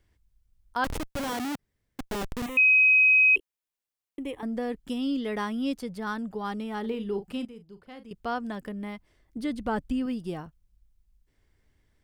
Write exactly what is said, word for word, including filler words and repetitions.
अस पुरानी दे अंदर केईं लड़ाइयें च जान गोआनै आह्‌ले लोकें दे दुखै दी भावना कन्नै जज्बाती होई गेआ।